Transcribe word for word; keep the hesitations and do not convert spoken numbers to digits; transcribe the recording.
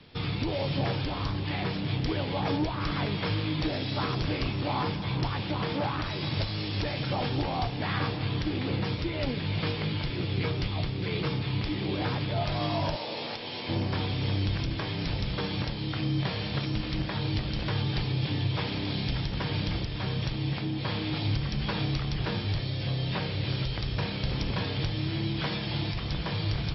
Total darkness will arise. Take my people by surprise. Make the world now to exist. You think of me, you I know.